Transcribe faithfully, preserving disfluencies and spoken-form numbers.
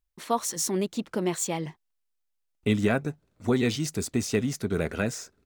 force son équipe commerciale. Eliade, voyagiste spécialiste de la Grèce,